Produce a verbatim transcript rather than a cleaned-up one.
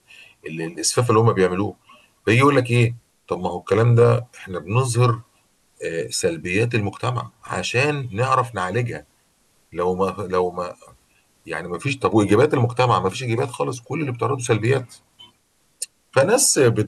ال- الاسفاف اللي هم بيعملوه. فيجي يقول لك ايه، طب ما هو الكلام ده احنا بنظهر آه، سلبيات المجتمع عشان نعرف نعالجها. لو ما لو ما يعني ما فيش، طب وايجابيات المجتمع؟ ما فيش ايجابيات خالص، كل اللي بتعرضه سلبيات. فناس